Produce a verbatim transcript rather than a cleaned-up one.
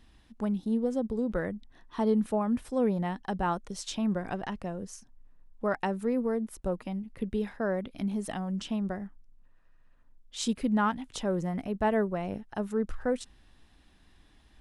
when he was a bluebird, had informed Florina about this chamber of echoes, where every word spoken could be heard in his own chamber. She could not have chosen a better way of reproach